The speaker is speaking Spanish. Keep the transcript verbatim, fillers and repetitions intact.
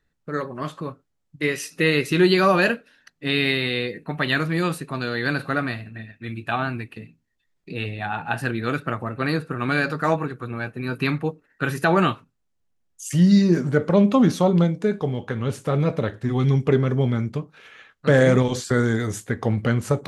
pero lo conozco. Este, sí lo he llegado a ver. Eh, compañeros míos, cuando iba en la escuela, me, me, me invitaban de que eh, a, a servidores para jugar con ellos, pero no me había tocado porque pues no había tenido tiempo. Pero sí está bueno. Sí, de pronto visualmente como que no es tan atractivo en un primer momento, Ok. pero se este, compensa